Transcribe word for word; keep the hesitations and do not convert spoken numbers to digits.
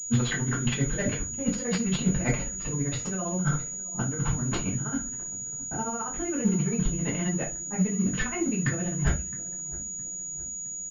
Unless we're going to check back. It's Darcy the Cheap Pack, so we are still under quarantine, huh? Uh, I'll tell you what I've been drinking, and I've been trying to be good and